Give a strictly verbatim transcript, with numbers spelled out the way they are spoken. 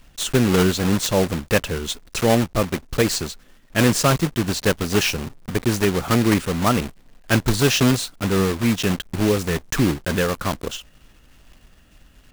swindlers and insolvent debtors thronged public places and incited to this deposition because they were hungry for money and positions under a regent who was their tool and their accomplice.